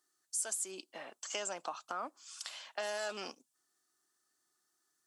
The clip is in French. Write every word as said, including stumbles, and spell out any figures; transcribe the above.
Ça, c'est euh, très important. Euh,